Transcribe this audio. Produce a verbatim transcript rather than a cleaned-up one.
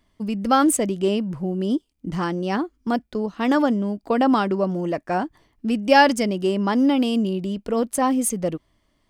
ವಿದ್ವಾಂಸರಿಗೆ ಭೂಮಿ, ಧಾನ್ಯ ಮತ್ತು ಹಣವನ್ನು ಕೊಡಮಾಡುವ ಮೂಲಕ ವಿದ್ಯಾರ್ಜನೆಗೆ ಮನ್ನಣೆ ನೀಡಿ ಪ್ರೋತ್ಸಾಹಿಸಿದರು.